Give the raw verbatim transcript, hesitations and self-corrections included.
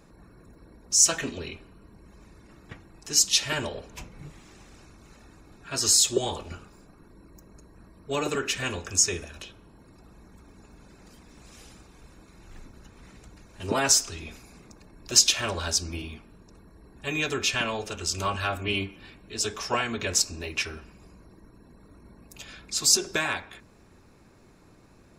Secondly, this channel has a swan. What other channel can say that? And lastly, this channel has me. Any other channel that does not have me is a crime against nature. So sit back,